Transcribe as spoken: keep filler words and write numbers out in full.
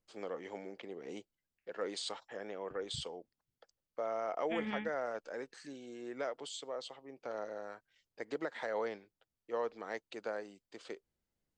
ان رأيهم ممكن يبقى ايه الرأي الصح يعني او الرأي الصواب. فاول امم. حاجه اتقالت لي لا بص بقى يا صاحبي، انت انت تجيب لك حيوان يقعد معاك كده يتفق